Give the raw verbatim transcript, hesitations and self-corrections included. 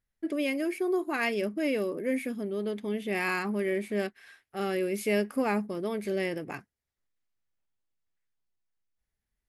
读研究生的话，也会有认识很多的同学啊，或者是呃有一些课外活动之类的吧。